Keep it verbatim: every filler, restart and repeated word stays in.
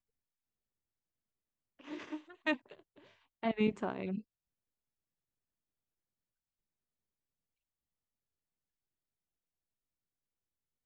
Anytime.